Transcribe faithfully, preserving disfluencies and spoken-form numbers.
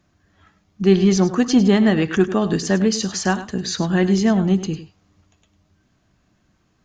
Des liaisons quotidiennes avec le port de Sablé-sur-Sarthe sont réalisées en été.